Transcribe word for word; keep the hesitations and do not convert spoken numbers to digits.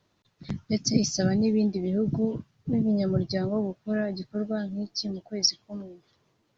ndetse isaba n'ibindi bihugu b'ibinyamuryango gukora igikorwa nk'iki mu kwezi kumwe